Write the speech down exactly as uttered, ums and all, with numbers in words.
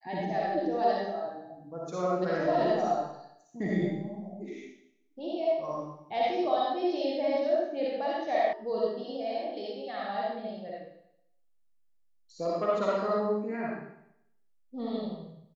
अच्छा, बच्चों वाला सवाल है। बच्चों वाला बच्चों पहेली वाला है। सवाल। हम्म, ठीक है। और ऐसी कौन सी चीज है जो सिर पर चढ़ बोलती है लेकिन आवाज नहीं करती? सर पर चढ़कर बोलती है। हम्म।